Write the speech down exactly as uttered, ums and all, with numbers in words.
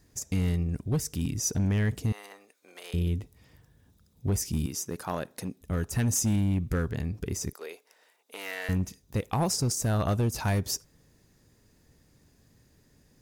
in whiskeys, American-made whiskeys. They call it, or Tennessee bourbon, basically. And they also sell other types